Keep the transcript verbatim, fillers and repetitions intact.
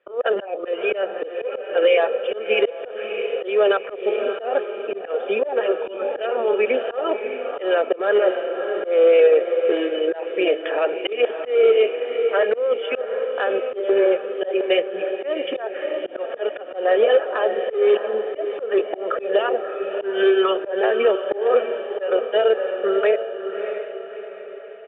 todas las medidas de fuerza de acción directa se iban a profundizar y nos iban a encontrar movilizados en las semanas de la fiesta. Ante este anuncio, ante la inexistencia de oferta salarial, ante el intento de congelar los salarios por tercer mes